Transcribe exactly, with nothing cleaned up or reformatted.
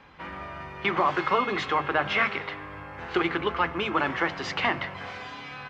He robbed the clothing store for that jacket, so he could look like me when I'm dressed as Kent.